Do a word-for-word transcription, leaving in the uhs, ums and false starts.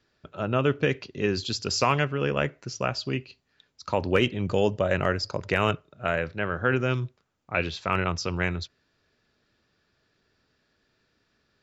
Another pick is just a song I've really liked this last week. It's called Weight in Gold by an artist called Gallant. I've never heard of them. I just found it on some random